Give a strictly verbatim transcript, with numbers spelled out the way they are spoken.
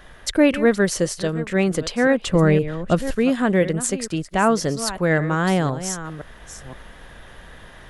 This great river system drains a territory of three hundred sixty thousand square miles.